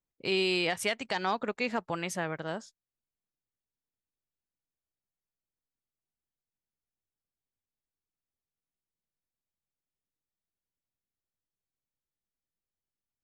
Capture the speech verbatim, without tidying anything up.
Eh, asiática, ¿no? Creo que japonesa, ¿verdad?